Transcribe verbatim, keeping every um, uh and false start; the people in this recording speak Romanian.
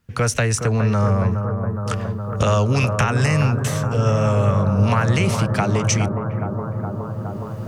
că ăsta este un, uh, un talent uh, malefic al legiuitorului.